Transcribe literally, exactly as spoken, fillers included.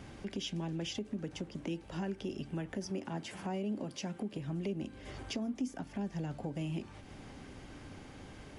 के शिमाल मशरिक में बच्चों की देखभाल के एक मरकज में आज फायरिंग और चाकू के हमले में चौंतीस अफराद हलाक हो गए हैं।